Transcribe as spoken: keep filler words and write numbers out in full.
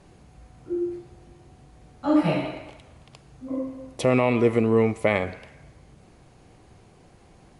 Okay. Turn on living room fan.